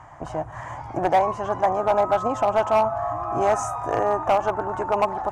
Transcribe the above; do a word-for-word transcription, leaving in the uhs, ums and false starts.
mi się, wydaje mi się, że dla niego najważniejszą rzeczą jest to, żeby ludzie go mogli